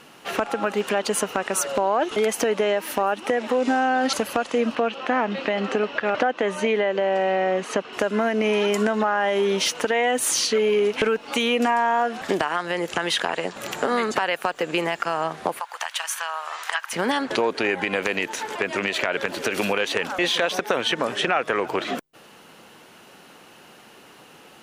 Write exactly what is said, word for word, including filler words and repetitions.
Foarte mult îi place să facă sport. Este o idee foarte bună și este foarte important pentru că toate zilele săptămânii numai stres și rutina. Da, am venit la mișcare. Îmi pare foarte bine că au făcut această acțiune. Totul e binevenit pentru mișcare, pentru Târgu Mureșeni. Și așteptăm și, mă, și în alte locuri.